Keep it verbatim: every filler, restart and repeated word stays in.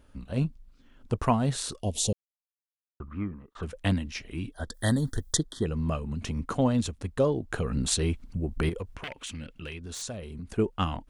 The price of so units of energy at any particular moment in coins of the gold currency would be approximately the same throughout